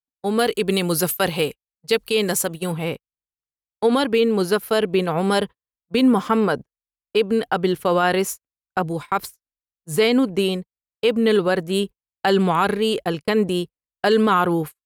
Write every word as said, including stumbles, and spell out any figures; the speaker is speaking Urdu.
عمر ابن مظفر ہے جبکہ نسب یوں ہے عمر بن مظفر بن عمر بن محمد ابن ابی الفوارس ابو حفص زین الدین ابن الوردی المعری الکندی المعروف